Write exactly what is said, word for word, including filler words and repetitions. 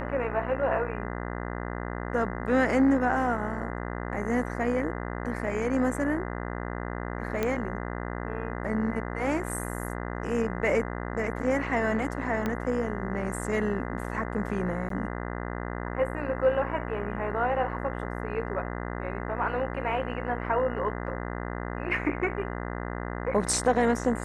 كان هيبقى حلو قوي. طب بما ان بقى عايزين نتخيل، تخيلي مثلا، تخيلي مم. ان الناس إيه بقت بقت هي الحيوانات والحيوانات هي الناس، هي اللي بتتحكم فينا يعني. احس ان كل واحد يعني هيتغير على حسب شخصيته بقى، يعني فاهمة، انا ممكن عادي جدا اتحول لقطة. وبتشتغلي مثلا